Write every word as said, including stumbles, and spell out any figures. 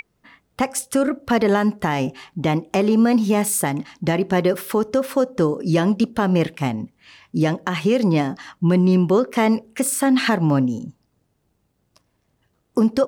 Tekstur pada lantai dan elemen hiasan daripada foto-foto yang dipamerkan, yang akhirnya menimbulkan kesan harmoni. Untuk